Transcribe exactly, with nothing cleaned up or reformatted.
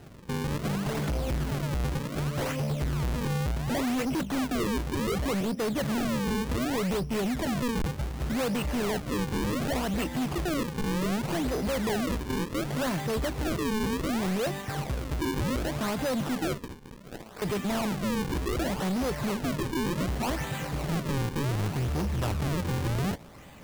Đang những cái tin tưởng của Thần Y tế Việt Nam có người điều tiếng tâm tư vừa bị kỷ luật và bị thi quốc hội trong vụ bê bối và gây thất thoát trong nhà nước. Có thêm chi tiết ở Việt Nam là có một những